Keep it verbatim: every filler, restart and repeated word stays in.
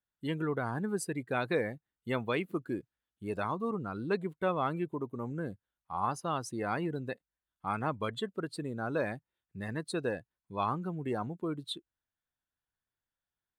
எங்களோட அனிவர்சரிக்காக என் வைஃப்க்கு ஏதாவது ஒரு நல்ல கிஃப்ட்டா வாங்கி கொடுக்கணும்னு ஆசை ஆசையா இருந்தேன். ஆனா பட்ஜெட் பிரச்சனைனால நனைச்சத வாங்க முடியாம போயிடுச்சு.